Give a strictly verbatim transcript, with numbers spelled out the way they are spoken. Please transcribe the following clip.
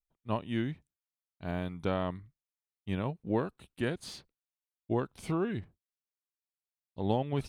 not you. And, um, you know, work gets worked through along with